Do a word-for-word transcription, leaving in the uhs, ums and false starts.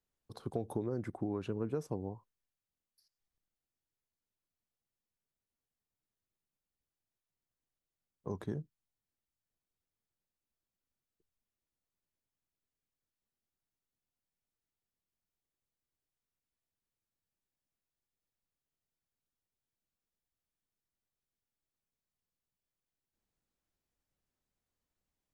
Un truc en commun, du coup, euh, j'aimerais bien savoir. Ok,